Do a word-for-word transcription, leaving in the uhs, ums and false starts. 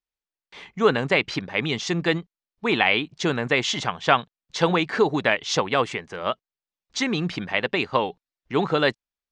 若能在品牌面生根，未来就能在市场上成为客户的首要选择。知名品牌的背后，融合了